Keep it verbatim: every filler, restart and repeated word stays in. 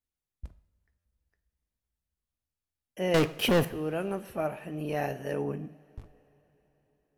Akka tura ad ferḥen yeɛdawen.